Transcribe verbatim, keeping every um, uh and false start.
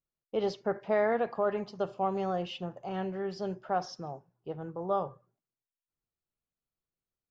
It is prepared according to the formulation of Andrews and Presnell, given below.